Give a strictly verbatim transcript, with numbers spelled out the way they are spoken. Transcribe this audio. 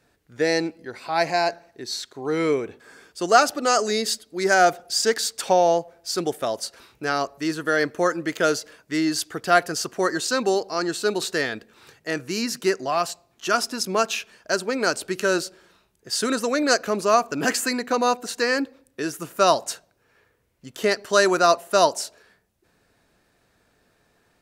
then your hi-hat is screwed. So last but not least, we have six tall cymbal felts. Now, these are very important because these protect and support your cymbal on your cymbal stand. And these get lost just as much as wing nuts because as soon as the wing nut comes off, the next thing to come off the stand is the felt. You can't play without felts.